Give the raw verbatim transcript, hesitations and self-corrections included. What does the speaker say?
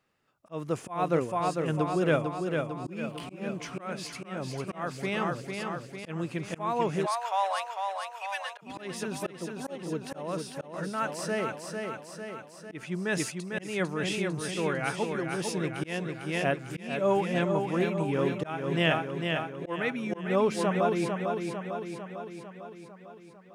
of the father, father, and the widow. The widow. We can trust Him with our family, and we can follow His calling, even into places that the world would tell us are not safe. If you missed any of Rashim's story, I hope you'll listen again at vom radio dot net, or maybe you know somebody.